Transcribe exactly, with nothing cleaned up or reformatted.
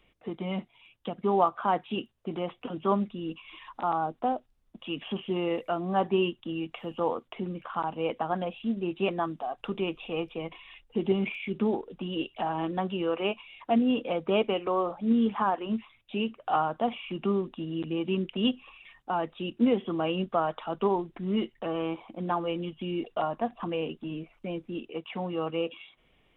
그데 갑교 와카지 그데 스톤좀기 아따 직수수 응아데기 쳐서 투미카레 다가나 신데제 남다 투데 체제 그든 슈도 디 나기요레 아니 데벨로 니하링 직 아따 슈도기 레림티 직 뇌수마이바 타도 그 나웨니지 아따 사메기 센시 총요레